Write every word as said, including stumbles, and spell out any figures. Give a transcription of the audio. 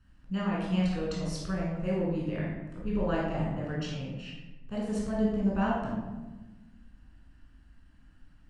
Now I can't go till spring. They will be there. For people like that never change. That is the splendid thing about them.